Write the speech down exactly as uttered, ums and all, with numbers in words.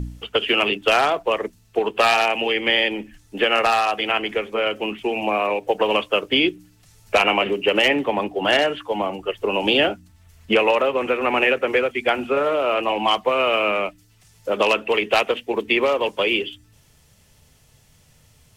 estacionalitzar, per portar moviment, generar dinàmiques de consum al poble de l'Estartit, tant en allotjament com en comerç, com en gastronomia, i alhora doncs, és una manera també de ficar-nos en el mapa de l'actualitat esportiva del país.